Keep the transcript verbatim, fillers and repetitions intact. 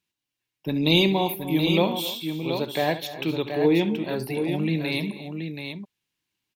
The name of Eumelos was attached to the poem as the only name.